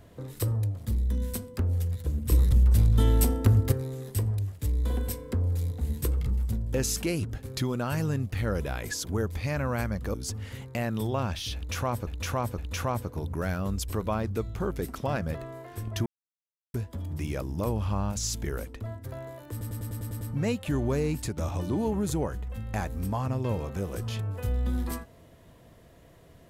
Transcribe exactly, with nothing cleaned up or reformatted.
Escape to an island paradise where panoramic oceans and lush tropic, tropic, tropical grounds provide the perfect climate to the aloha spirit. Make your way to the Hau'oli Resort at Mauna Loa Village.